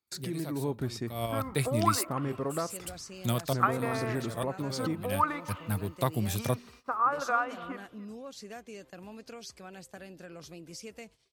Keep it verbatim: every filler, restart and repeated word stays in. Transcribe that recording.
Skilly dluhopisy. Tehnilist. Tam je prodat. No, tam nebo jenom držet do splatnosti. Et nagu tagumised rat.